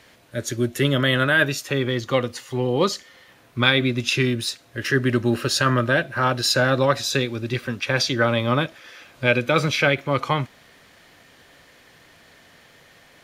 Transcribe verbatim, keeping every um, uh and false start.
that's a good thing. I mean, I know this T V's got its flaws. Maybe the tube's attributable for some of that. Hard to say. I'd like to see it with a different chassis running on it. But it doesn't shake my confidence.